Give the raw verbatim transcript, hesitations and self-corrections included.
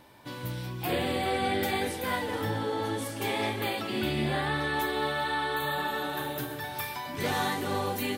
Él es la luz que me guía. Ya no vivo